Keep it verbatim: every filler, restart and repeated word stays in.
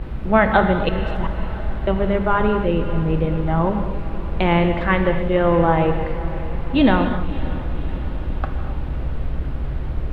weren't of an age over their body, they and they didn't know, and kind of feel like, you know,